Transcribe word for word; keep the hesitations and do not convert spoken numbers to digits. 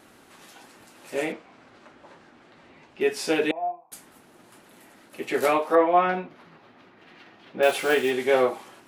Okay. Get set in. Get your Velcro on. That's ready to go.